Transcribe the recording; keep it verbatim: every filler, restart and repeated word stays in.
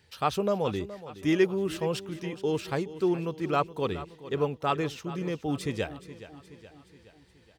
শাসনামলে তেলুগু সংস্কৃতি ও সাহিত্য উন্নতি লাভ করে এবং তাদের সুদিনে পৌঁছে যায়।